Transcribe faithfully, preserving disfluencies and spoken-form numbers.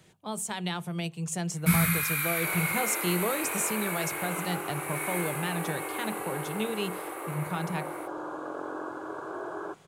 Well, it's time now for Making Sense of the Markets with Lori Pinkowski. Lori's the Senior Vice President and Portfolio Manager at Canaccord Genuity. You can contact